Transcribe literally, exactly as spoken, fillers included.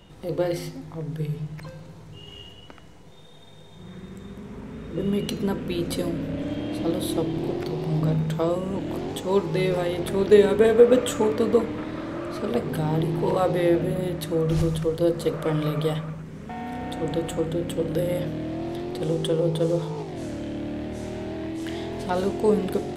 Eh guys, अभी अभी मैं कितना पीछे हूँ, चलो सबको ठोकूंगा। ठोक, छोड़ दे भाई, छोड़ दे। अबे अबे अबे छोड़ तो दो साले गाड़ी को। अबे अबे छोड़ दो छोड़ दो, चेक पॉइंट ले गया। छोड़ दो छोड़ दो छोड़ दे। चलो चलो चलो, सालों को इनके